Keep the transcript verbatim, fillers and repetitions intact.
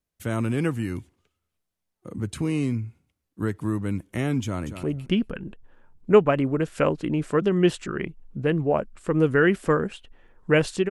found an interview between Rick Rubin and Johnny Cash. Deepened. Nobody would have felt any further mystery than what, from the very first, rested